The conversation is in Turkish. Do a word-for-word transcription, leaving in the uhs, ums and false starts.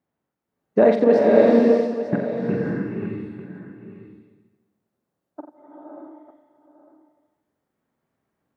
Ya işte mesela